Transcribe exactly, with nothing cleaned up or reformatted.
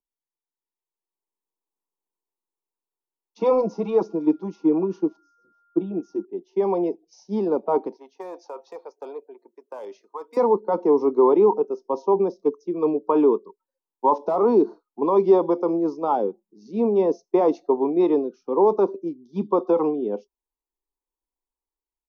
Чем интересны летучие мыши в принципе? Чем они сильно так отличаются от всех остальных млекопитающих? Во-первых, как я уже говорил, это способность к активному полету. Во-вторых, многие об этом не знают. Зимняя спячка в умеренных широтах и гипотермия.